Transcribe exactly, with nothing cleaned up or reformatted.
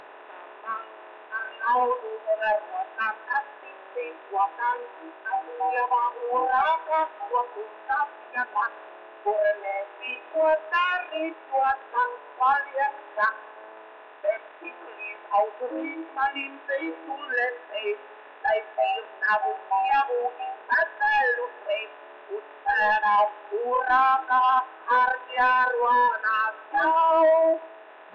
Urakas, harja, ruana,